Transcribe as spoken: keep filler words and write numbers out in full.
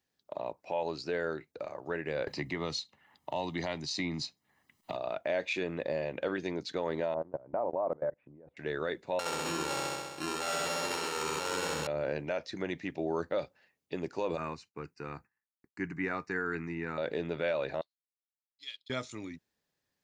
Uh, Paul is there, uh, ready to, to give us all the behind-the-scenes uh, action and everything that's going on. Uh, not a lot of action yesterday, right, Paul? Uh, and not too many people were uh, in the clubhouse, but uh, good to be out there in the uh, in the valley, huh? Yeah, definitely.